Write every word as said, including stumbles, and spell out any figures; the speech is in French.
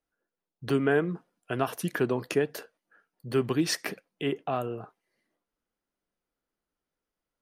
De même, un article d'enquête de Brisc et al.